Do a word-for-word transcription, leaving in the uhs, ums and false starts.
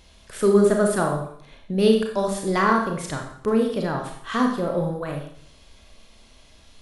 Fools of us all. Make us laughing stock. Break it off. Have your own way.